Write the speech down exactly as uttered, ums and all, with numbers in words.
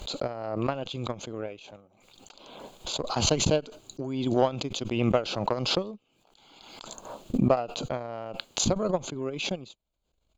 uh, managing configuration. So as I said, we want it to be in version control, but uh, server configuration is